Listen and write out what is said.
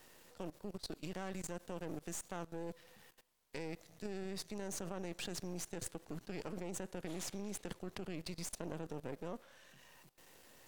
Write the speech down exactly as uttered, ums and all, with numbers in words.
konkursu i realizatorem wystawy sfinansowanej przez Ministerstwo Kultury. Organizatorem jest Minister Kultury i Dziedzictwa Narodowego.